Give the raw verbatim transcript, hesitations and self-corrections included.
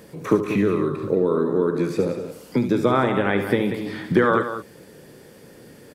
procured or, or des- designed. And I think there are